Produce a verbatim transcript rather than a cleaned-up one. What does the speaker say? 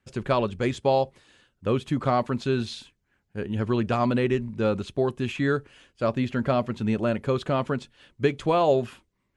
of college baseball. Those two conferences have really dominated the, the sport this year, Southeastern Conference and the Atlantic Coast Conference. Big twelve,